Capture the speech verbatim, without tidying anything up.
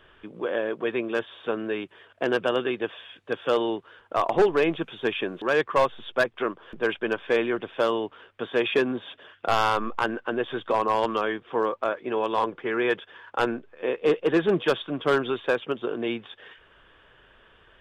uh, waiting lists and the inability to, f- to fill a whole range of positions. Right across the spectrum, there's been a failure to fill positions, um, and, and this has gone on now for a, you know, a long period. And it, it isn't just in terms of assessments that it needs